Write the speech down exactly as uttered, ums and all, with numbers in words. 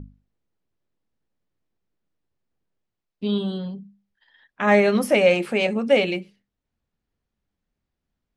Sim. Ah, eu não sei, aí foi erro dele.